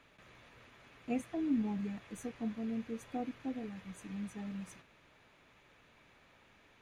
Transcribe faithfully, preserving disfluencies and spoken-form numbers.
Esta memoria es el componente histórico de la resiliencia de los equipos.